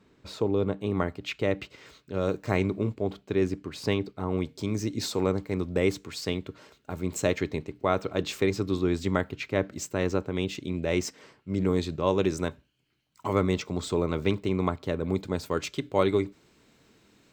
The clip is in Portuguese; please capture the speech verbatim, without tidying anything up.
Solana em market cap uh, caindo um vírgula treze por cento a um vírgula quinze por cento e Solana caindo dez por cento a vinte e sete vírgula oitenta e quatro por cento. A diferença dos dois de market cap está exatamente em dez milhões de dólares, né? Obviamente, como Solana vem tendo uma queda muito mais forte que Polygon,